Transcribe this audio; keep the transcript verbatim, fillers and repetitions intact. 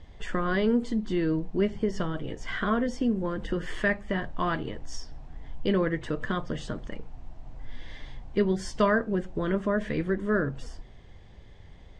trying to do with his audience? How does he want to affect that audience in order to accomplish something? It will start with one of our favorite verbs.